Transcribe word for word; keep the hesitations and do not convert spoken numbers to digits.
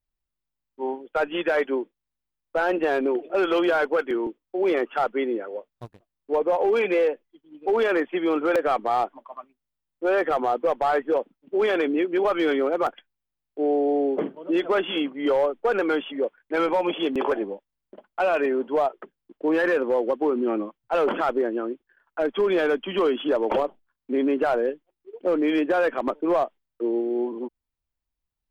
ဟိုစာကြီးတိုက်တို့ပန်းကြံတို့အဲ့လိုလုံးရကွက်တွေကိုဥယျာဉ်ချပေးနေတာပေါ့ဟုတ်ကဲ့ဟိုတော့ဥယျာဉ်နဲ့ဥယျာဉ်နဲ့စီပီယွန်လွှဲတဲ့ခါမှာလွှဲတဲ့ခါမှာသူကဘာလဲဆိုဥယျာဉ်နဲ့မြို့ကပြည်ရုံအဲ့မှာဟိုမြေကွက်ရှိပြီးတော့ကွက်နာမည်ရှိပြီးတော့နာမည်ပေါင်းမရှိတဲ့မြေကွက်တွေပေါ့အဲ့ဒါတွေကိုသူကကိုရိုက်တဲ့သဘောဝက်ပို့မျိုးနော်အဲ့လိုချပေးရအောင်အဲချိုးနေရတော့ကျူးကျော်ရရှိတာပေါ့ကွာနေနေကြတယ်အဲ့လိုနေနေကြတဲ့ခါမှာသူတို့ကဟို